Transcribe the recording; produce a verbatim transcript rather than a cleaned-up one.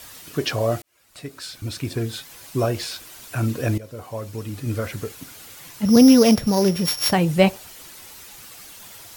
which are ticks, mosquitoes, lice, and any other hard-bodied invertebrate. And when you entomologists say vac